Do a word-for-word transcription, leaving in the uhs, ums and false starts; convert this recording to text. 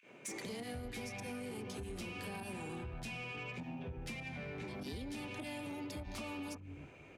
Creo que estoy equivocado y me pregunto cómo